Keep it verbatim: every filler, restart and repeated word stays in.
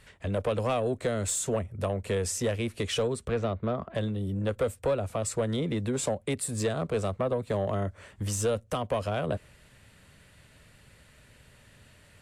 Elle n'a pas le droit à aucun soin. Donc, euh, s'il arrive quelque chose, présentement, elles ils ne peuvent pas la faire soigner. Les deux sont étudiants présentement, donc ils ont un visa temporaire.